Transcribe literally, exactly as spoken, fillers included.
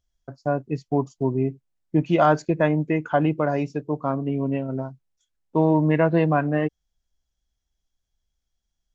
साथ स्पोर्ट्स को भी, क्योंकि आज के टाइम पे खाली पढ़ाई से तो काम नहीं होने वाला। तो मेरा तो ये मानना है।